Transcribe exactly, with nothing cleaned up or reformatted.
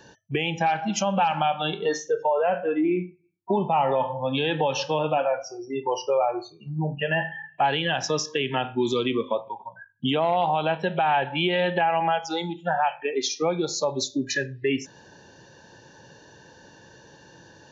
به این ترتیب شما بر مبنای استفاده داری پول پرداخت می‌کنی یا یه باشگاه بدنسازی، باشگاه ورزشی این ممکنه برای این اساس قیمت گذاری بخواد بکنه. یا حالت بعدی درآمدزایی میتونه حق اشتراک یا سابسکریپشن بیس